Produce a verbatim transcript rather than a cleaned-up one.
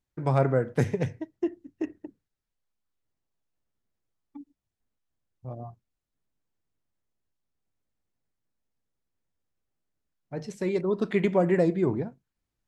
बाहर बैठते हैं। हाँ। अच्छा सही है, तो वो तो किटी पार्टी टाइप ही हो गया।